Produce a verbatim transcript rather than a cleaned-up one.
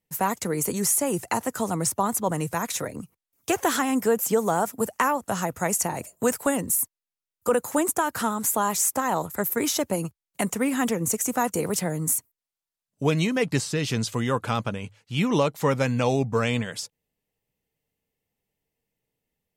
Factories that use safe, ethical, and responsible manufacturing. Get the high-end goods you'll love without the high price tag with Quince. Go to quince.com slash style for free shipping and three sixty-five day returns. When you make decisions for your company, you look for the no-brainers.